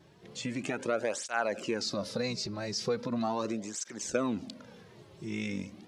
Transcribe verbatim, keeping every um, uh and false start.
Tive que atravessar aqui à sua frente, mas foi por uma ordem de inscrição e